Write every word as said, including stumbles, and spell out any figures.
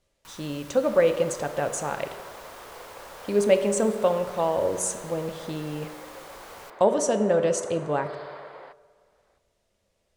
He took a break and stepped outside. He was making some phone calls when he all of a sudden noticed a black